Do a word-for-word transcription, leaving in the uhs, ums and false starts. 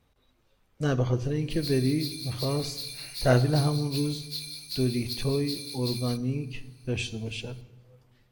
نه، به خاطر اینکه بری میخواست تحویل همون روز دوریتوی ارگانیک داشته باشد.